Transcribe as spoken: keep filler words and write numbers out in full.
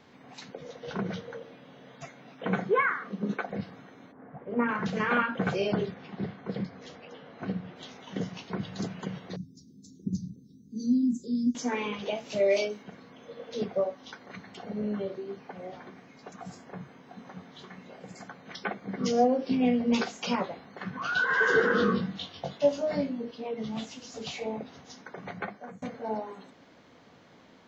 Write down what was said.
Yeah. Knock, knock, dude. No one's answering. I guess there is people. Maybe. We're looking in the next cabin. That's not even a cabin, that's just a shed. That's like a